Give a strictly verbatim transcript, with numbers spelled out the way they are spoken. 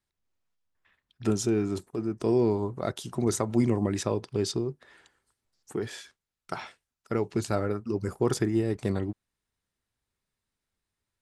Entonces, después de todo, aquí como está muy normalizado todo eso, pues, ah, pero pues la verdad, lo mejor sería que en algún